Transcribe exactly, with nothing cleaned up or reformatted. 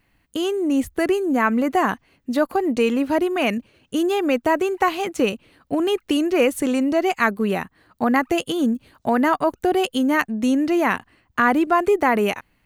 ᱤᱧ ᱱᱤᱥᱛᱟᱹᱨᱤᱧ ᱧᱟᱢ ᱞᱮᱫᱟ ᱡᱚᱠᱷᱚᱱ ᱰᱮᱞᱤᱵᱷᱟᱨᱤ ᱢᱮᱱ ᱤᱧᱮ ᱢᱮᱛᱟᱫᱤᱧ ᱛᱟᱦᱮᱸ ᱡᱮ ᱩᱱᱤ ᱛᱤᱱᱨᱮ ᱥᱤᱞᱤᱱᱰᱟᱨᱮ ᱟᱹᱜᱩᱭᱟ, ᱚᱱᱟᱛᱮ ᱤᱧ ᱚᱱᱟ ᱚᱠᱛᱚ ᱨᱮ ᱤᱧᱟᱹᱜ ᱫᱤᱱ ᱨᱮᱭᱟᱜ ᱟᱹᱨᱤᱵᱟᱸᱫᱤ ᱫᱟᱲᱮᱭᱟᱜ ᱾